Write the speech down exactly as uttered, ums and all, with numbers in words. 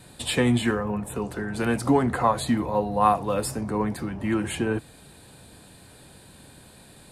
change your own filters, and it's going to cost you a lot less than going to a dealership.